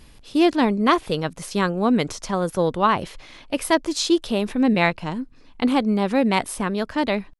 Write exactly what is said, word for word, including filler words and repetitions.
He had learned nothing of this young woman to tell his old wife, except that she came from America and had never met Samuel Cutter.